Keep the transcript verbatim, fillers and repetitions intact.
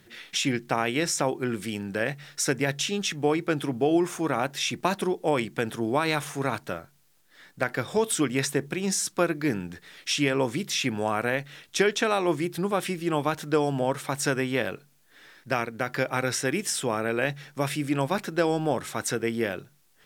și îl taie sau îl vinde, să dea cinci boi pentru boul furat și patru oi pentru oaia furată. Dacă hoțul este prins spărgând și e lovit și moare, cel ce l-a lovit nu va fi vinovat de omor față de el. Dar dacă a răsărit soarele, va fi vinovat de omor față de el.